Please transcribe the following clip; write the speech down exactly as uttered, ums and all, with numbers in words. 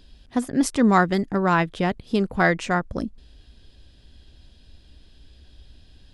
"Hasn't Mister Marvin arrived yet?" he inquired sharply.